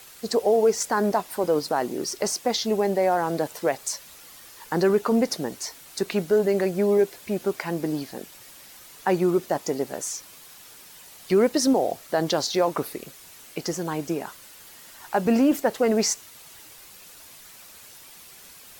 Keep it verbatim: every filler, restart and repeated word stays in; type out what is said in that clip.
to always stand up for those values, especially when they are under threat, and a recommitment to keep building a Europe people can believe in, a Europe that delivers. Europe is more than just geography. It is an idea. I believe that when we